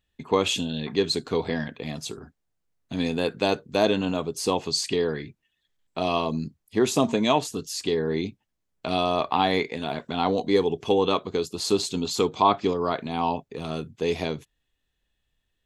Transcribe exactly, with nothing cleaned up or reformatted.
question and it gives a coherent answer. I mean, that that that in and of itself is scary. Um, here's something else that's scary. Uh, I and I and I won't be able to pull it up because the system is so popular right now. Uh, they have